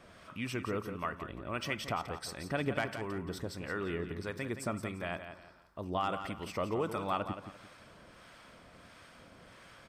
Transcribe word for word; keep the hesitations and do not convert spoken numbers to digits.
user growth and marketing. I want to change topics and kind of get back to what we were discussing earlier, because I think it's something that a lot of people struggle with, and a lot of people...